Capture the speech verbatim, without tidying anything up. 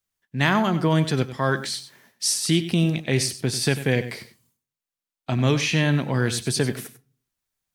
Now I'm going to the parks seeking a specific emotion or a specific